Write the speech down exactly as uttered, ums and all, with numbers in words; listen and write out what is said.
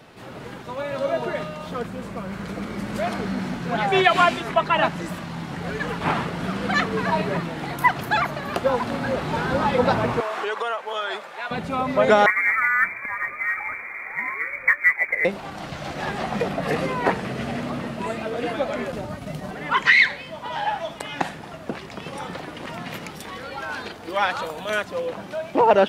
Maybe you want this baccarat. You got up, boy. Yeah, watch out, watch out.